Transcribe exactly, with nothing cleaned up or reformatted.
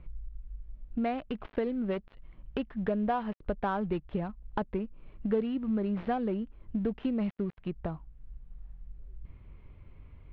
ਮੈਂ ਇੱਕ ਫ਼ਿਲਮ ਵਿੱਚ ਇੱਕ ਗੰਦਾ ਹਸਪਤਾਲ ਦੇਖਿਆ ਅਤੇ ਗਰੀਬ ਮਰੀਜ਼ਾਂ ਲਈ ਦੁਖੀ ਮਹਿਸੂਸ ਕੀਤਾ।